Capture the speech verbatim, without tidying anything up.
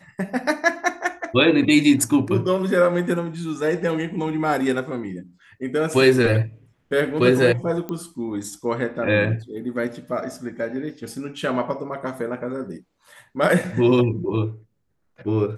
Oi, não entendi, O desculpa. dono geralmente tem nome de José e tem alguém com o nome de Maria na família. Então, assim, Pois é, pergunta pois como é é, que faz o cuscuz é. corretamente. Ele vai te fa- explicar direitinho. Se não te chamar para tomar café na casa dele. Mas, Boa, boa, boa.